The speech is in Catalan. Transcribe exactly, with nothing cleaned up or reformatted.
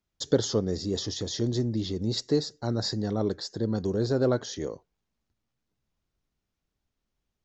Moltes persones i associacions indigenistes han assenyalat l'extrema duresa de l'acció.